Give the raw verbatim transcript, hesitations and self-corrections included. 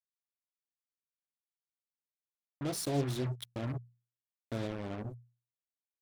بس هو بالظبط فاهم. آه،